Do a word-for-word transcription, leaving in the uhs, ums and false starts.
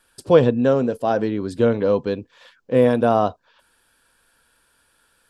this point had known that five eighty was going to open. And uh,